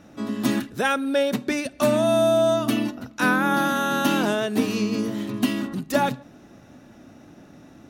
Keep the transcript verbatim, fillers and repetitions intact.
That may be all I need. Duck